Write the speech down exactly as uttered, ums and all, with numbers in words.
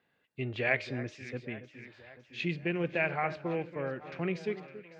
in Jackson, Mississippi. She's been with that hospital for twenty-six